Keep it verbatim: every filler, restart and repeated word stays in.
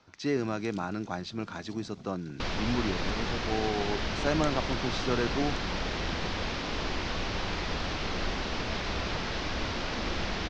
국제 음악에 많은 관심을 가지고 있었던 인물이에요. 그래서 뭐 사이먼 앤 가펑클 시절에도